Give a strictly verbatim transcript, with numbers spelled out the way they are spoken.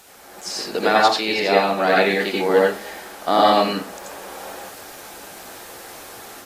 It's, the mouse key is the on the right of your keyboard. Um,